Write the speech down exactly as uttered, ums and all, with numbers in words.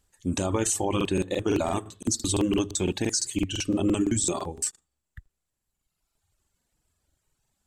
Dabei forderte Abelard insbesondere zur textkritischen Analyse auf.